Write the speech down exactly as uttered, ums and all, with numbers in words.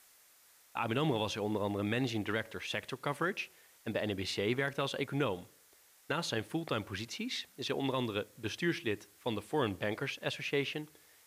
Bij A B N AMRO was hij onder andere Managing Director Sector Coverage en bij N E B C werkte hij als econoom. Naast zijn fulltime posities is hij onder andere bestuurslid van de Foreign Bankers Association